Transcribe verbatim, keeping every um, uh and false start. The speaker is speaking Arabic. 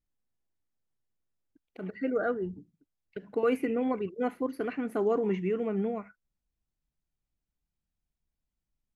طب ده حلو قوي. طب كويس ان هم بيدونا فرصه ان احنا نصوره، مش بيقولوا ممنوع.